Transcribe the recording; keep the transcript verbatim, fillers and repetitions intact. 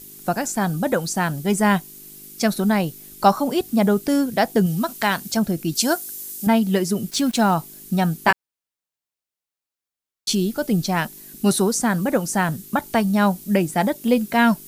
và các sàn bất động sản gây ra. Trong số này, có không ít nhà đầu tư đã từng mắc cạn trong thời kỳ trước, nay lợi dụng chiêu trò nhằm tạo chí có tình trạng một số sàn bất động sản bắt tay nhau đẩy giá đất lên cao